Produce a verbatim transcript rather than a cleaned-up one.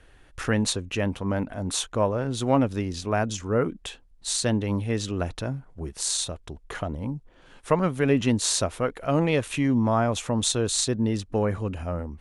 prince of gentlemen and scholars, one of these lads wrote, sending his letter, with subtle cunning, from a village in Suffolk, only a few miles from Sir Sidney's boyhood home.